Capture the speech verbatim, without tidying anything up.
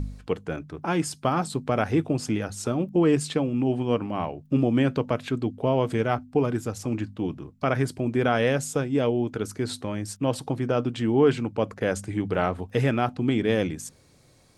Portanto, há espaço para a reconciliação ou este é um novo normal, um momento a partir do qual haverá polarização de tudo? Para responder a essa e a outras questões, nosso convidado de hoje no podcast Rio Bravo é Renato Meirelles.